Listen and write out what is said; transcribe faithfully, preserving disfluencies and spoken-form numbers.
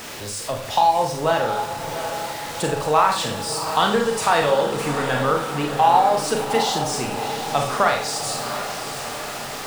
of Paul's letter to the Colossians under the title, if you remember, the all-sufficiency of Christ.